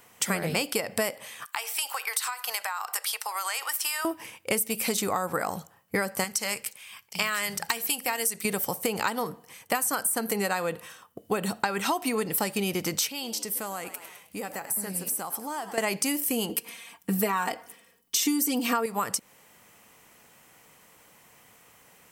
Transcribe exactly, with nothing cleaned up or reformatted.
trying right. to make it. But I think what you're talking about, that people relate with you, is because you are real. You're authentic. Thank and you. I think that is a beautiful thing. I don't, that's not something that I would, would, I would hope you wouldn't feel like you needed to change to feel like you have that sense right. of self-love. But I do think that choosing how we want to